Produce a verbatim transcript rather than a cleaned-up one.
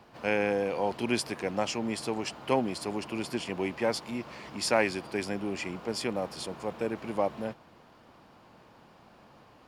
o turystykę, naszą miejscowość, tą miejscowość turystycznie, bo i Piaski, i Sajzy, tutaj znajdują się i pensjonaty, są kwatery prywatne.